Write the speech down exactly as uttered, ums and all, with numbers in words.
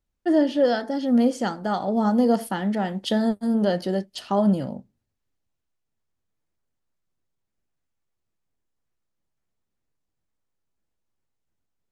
是的，是的，但是没想到，哇，那个反转真的觉得超牛。